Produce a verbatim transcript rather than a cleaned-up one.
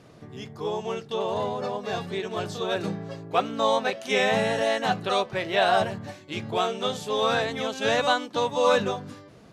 Y como el toro me afirmo al suelo cuando me quieren atropellar, y cuando en sueños levanto vuelo